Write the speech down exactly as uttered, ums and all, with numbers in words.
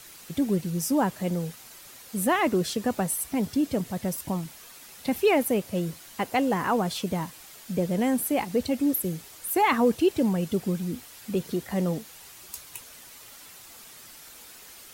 Maiduguri zuwa Kano. Za a doshi gabas kan titin Fataskum. Tafiyar zai kai aƙalla awa shida. Daga nan sai a bi ta Dutse, sai a hau titin Maiduguri da ke Kano.